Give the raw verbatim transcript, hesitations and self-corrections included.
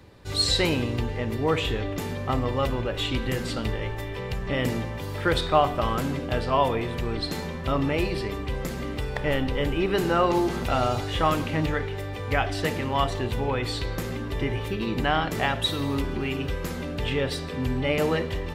sing and worship on the level that she did Sunday. And Chris Cawthon, as always, was amazing. And, and even though uh, Sean Kendrick got sick and lost his voice, did he not absolutely just nail it